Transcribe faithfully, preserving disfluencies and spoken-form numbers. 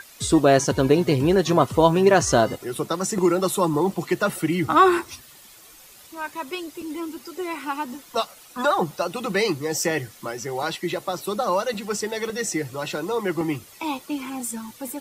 Suba, essa também termina de uma forma engraçada. Eu só tava segurando a sua mão porque tá frio. Ah, eu acabei entendendo tudo errado. Ah, não, tá tudo bem, é sério. Mas eu acho que já passou da hora de você me agradecer. Não acha não, Megumin? É, tem razão. Você